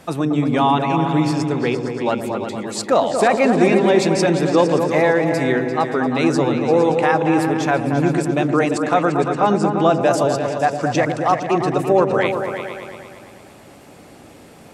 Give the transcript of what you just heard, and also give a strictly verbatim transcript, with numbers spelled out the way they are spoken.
Because when you yawn, it increases the rate of blood flow to your skull. Second, the inhalation sends a gulp of air into your upper nasal and oral cavities, which have mucous membranes covered with tons of blood vessels that project up into the forebrain.